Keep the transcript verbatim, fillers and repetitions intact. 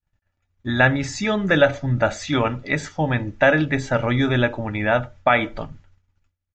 La misión de la fundación es fomentar el desarrollo de la comunidad Python.